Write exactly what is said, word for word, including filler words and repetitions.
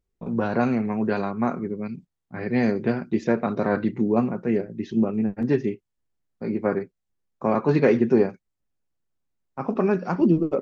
barang yang memang udah lama gitu kan. Akhirnya ya udah decide antara dibuang atau ya disumbangin aja sih, Kak Givari. Kalau aku sih kayak gitu ya. Aku pernah, aku juga